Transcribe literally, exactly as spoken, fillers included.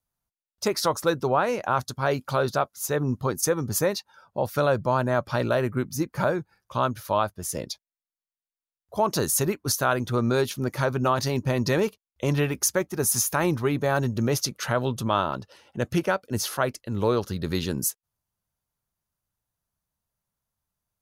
Tech stocks led the way. Afterpay closed up seven point seven percent, while fellow buy now, pay later group Zipco climbed five percent. Qantas said it was starting to emerge from the COVID nineteen pandemic and it expected a sustained rebound in domestic travel demand and a pickup in its freight and loyalty divisions.